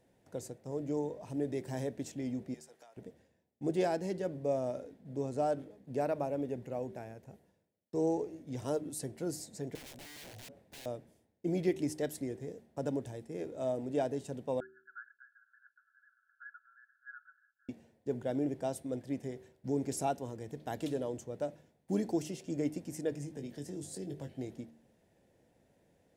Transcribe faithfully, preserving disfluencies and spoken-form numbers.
कर सकता हूँ जो हमने देखा है पिछली यूपीए सरकार में। मुझे याद है जब दो हज़ार ग्यारह बारह में जब ड्राउट आया था तो यहाँ सेंट्रल सेंट्रल इमीडिएटली स्टेप्स लिए थे, कदम उठाए थे। आ, मुझे याद है शरद पवार जब ग्रामीण विकास मंत्री थे वो उनके साथ वहाँ गए थे, पैकेज अनाउंस हुआ था, पूरी कोशिश की गई थी किसी ना किसी तरीके से उससे निपटने की।